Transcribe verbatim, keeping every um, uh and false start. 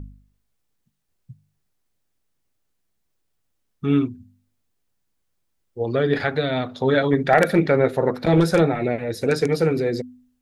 امم والله دي حاجة قوية أوي. أنت عارف، أنت أنا فرجتها مثلا على سلاسل مثلا زي